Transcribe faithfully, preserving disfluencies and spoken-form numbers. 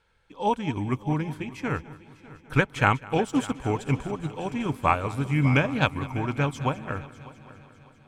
Audio recording feature. Clipchamp also supports important audio files that you may have recorded elsewhere.